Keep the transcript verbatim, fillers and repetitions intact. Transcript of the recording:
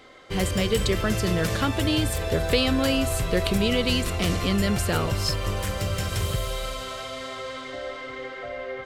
has made a difference in their companies, their families, their communities, and in themselves.